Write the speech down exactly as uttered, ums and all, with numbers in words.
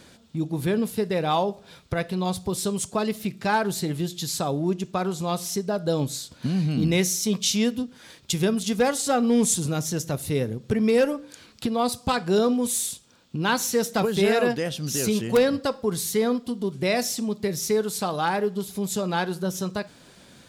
e o governo federal para que nós possamos qualificar o serviço de saúde para os nossos cidadãos. Uhum. E, nesse sentido, tivemos diversos anúncios na sexta-feira. O primeiro, que nós pagamos, na sexta-feira, é, cinquenta por cento do décimo terceiro salário dos funcionários da Santa Casa.